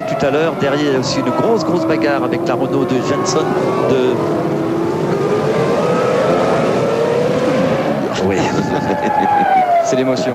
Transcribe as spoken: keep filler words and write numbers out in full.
Tout à l'heure, derrière, il y a aussi une grosse, grosse bagarre avec la Renault de Jenson de... Oui. C'est l'émotion.